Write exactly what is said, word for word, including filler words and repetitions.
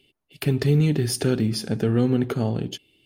He continued his studies at the Roman College.